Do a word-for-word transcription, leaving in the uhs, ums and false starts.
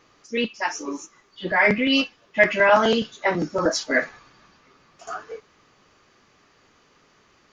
three tehsils: Jagadhri, Tartarahalli and Bilaspur.